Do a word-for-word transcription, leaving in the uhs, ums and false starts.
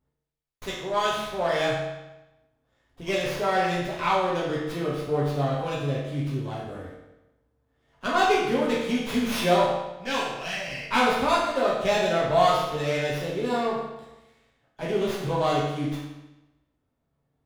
The garage for you to get us started into hour number two of Sports Talk. Going into that Q two library. I might be doing a Q two show. No way. I was talking to Kevin, our boss, today, and I said, you know, I do listen to a lot of Q two.